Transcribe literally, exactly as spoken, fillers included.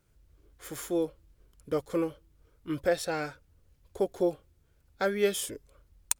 fufuo, dɔkono, mpɛsaa, koko, awiesu.